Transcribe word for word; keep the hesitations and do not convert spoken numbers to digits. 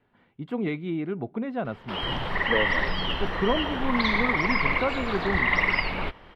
이쪽 얘기를 못 꺼내지 않았습니까? 네. 그런 부분을 우리 독자적으로 좀